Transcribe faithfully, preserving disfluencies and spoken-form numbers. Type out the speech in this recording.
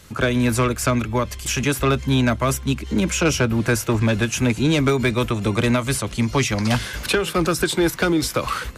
Ukrainiec Aleksander Gładki, trzydziestoletni napastnik, nie przeszedł testów medycznych i nie byłby gotów do gry na wysokim poziomie. Wciąż fantastyczny jest Kamil Stoch.